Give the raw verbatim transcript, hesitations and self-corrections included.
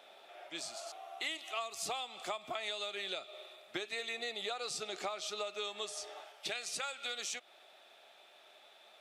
biziz. İlk arsam kampanyalarıyla bedelinin yarısını karşıladığımız kentsel dönüşüm